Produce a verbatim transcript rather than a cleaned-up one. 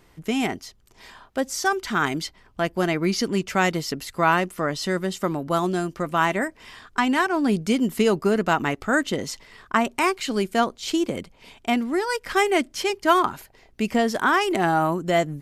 advance. But sometimes, like when I recently tried to subscribe for a service from a well-known provider, I not only didn't feel good about my purchase, I actually felt cheated and really kind of ticked off because I know that